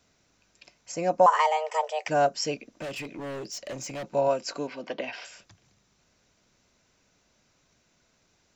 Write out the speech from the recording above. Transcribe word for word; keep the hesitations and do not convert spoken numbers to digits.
Singapore Island Country Club, Saint Patrick's Road, and Singapore School for the Deaf.